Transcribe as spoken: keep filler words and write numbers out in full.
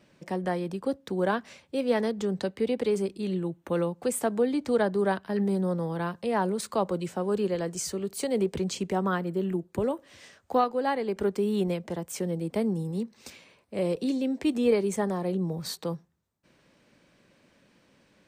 caldaie di cottura e viene aggiunto a più riprese il luppolo. Questa bollitura dura almeno un'ora e ha lo scopo di favorire la dissoluzione dei principi amari del luppolo, coagulare le proteine per azione dei tannini, eh, illimpidire e risanare il mosto.